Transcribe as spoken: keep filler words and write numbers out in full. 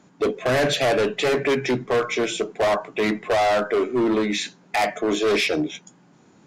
The prince had attempted to purchase the property prior to Hooley's acquisition.